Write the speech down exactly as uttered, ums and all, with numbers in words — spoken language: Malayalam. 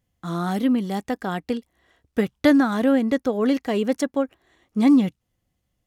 ആരുമില്ലാത്ത കാട്ടിൽ പെട്ടെന്ന് ആരോ എൻറെ തോളിൽ കൈ വെച്ചപ്പോൾ ഞാൻ ഞെ